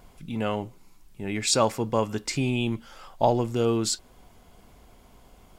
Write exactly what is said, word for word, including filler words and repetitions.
you know, you know, yourself above the team, all of those.